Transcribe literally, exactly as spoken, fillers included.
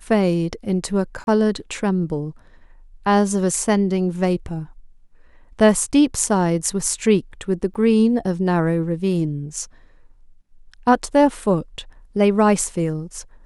fade into a coloured tremble, as of ascending vapour. Their steep sides were streaked with the green of narrow ravines. At their foot lay rice fields,